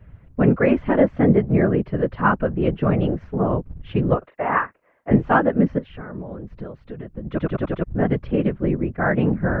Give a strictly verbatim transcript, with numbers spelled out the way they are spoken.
When Grace had ascended nearly to the top of the adjoining slope, she looked back and saw that Missus Charmolin still stood at the door, meditatively regarding her.